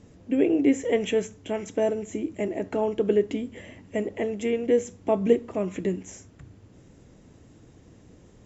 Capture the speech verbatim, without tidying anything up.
Doing this ensures transparency and accountability and engenders public confidence.